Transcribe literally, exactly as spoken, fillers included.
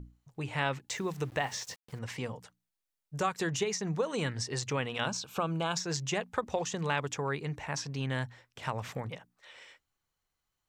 We have two of the best in the field. Doctor Jason Williams is joining us from NASA's Jet Propulsion Laboratory in Pasadena, California.